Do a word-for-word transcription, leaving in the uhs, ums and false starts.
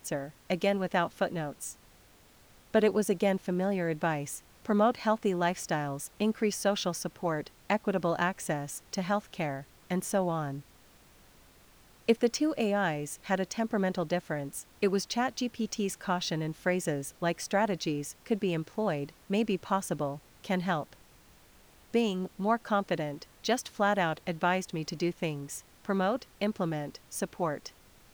answer, again without footnotes. But it was again familiar advice: promote healthy lifestyles, increase social support, equitable access to health care, and so on. If the two A Is had a temperamental difference, it was ChatGPT's caution and phrases like strategies could be employed, may be possible, can help. Bing, more confident, just flat out advised me to do things: promote, implement, support.